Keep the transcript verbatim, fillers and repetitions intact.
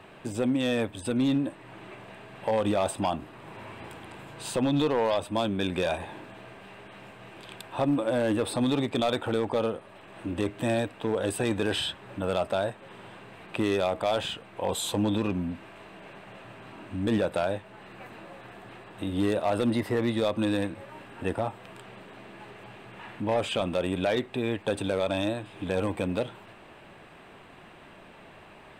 ज़मीन और ये आसमान, समुद्र और आसमान मिल गया है। हम जब समुद्र के किनारे खड़े होकर देखते हैं तो ऐसा ही दृश्य नज़र आता है कि आकाश और समुद्र मिल जाता है। ये आज़म जी थे अभी जो आपने देखा, बहुत शानदार। ये लाइट टच लगा रहे हैं लहरों के अंदर।